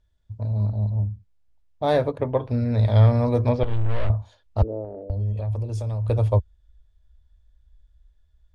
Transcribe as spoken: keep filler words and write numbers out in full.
اه اه اه آه، هي فكرة برضه ان يعني انا من وجهة نظري ان هو على يعني فاضل سنة وكده.